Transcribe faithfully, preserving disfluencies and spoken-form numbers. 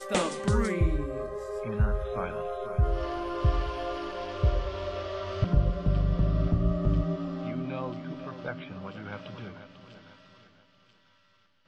The breeze. Inner silence. You know to perfection what you have to do.